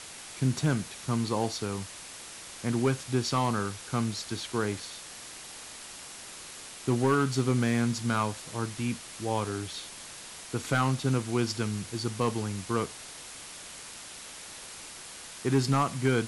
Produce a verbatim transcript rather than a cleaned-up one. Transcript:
Contempt comes also, and with dishonor comes disgrace. The words of a man's mouth are deep waters. The fountain of wisdom is a bubbling brook. It is not good